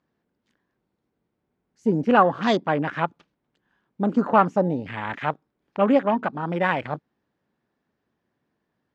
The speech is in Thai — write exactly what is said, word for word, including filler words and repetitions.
สิ่งที่เราให้ไปนะครับมันคือความเสน่หาครับเราเรียกร้องกลับมาไม่ได้ครับ